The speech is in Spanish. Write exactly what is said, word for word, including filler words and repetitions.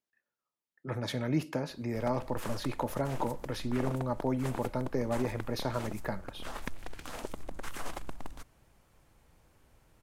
Los nacionalistas, liderados por Francisco Franco, recibieron un apoyo importante de varias empresas americanas.